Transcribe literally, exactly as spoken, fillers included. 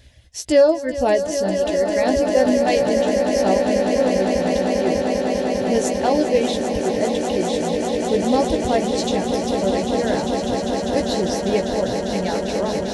Still, replied the senator, granting that he might injure himself in the his elevation through education would multiply his chances for the hereafter, which is the important thing after all.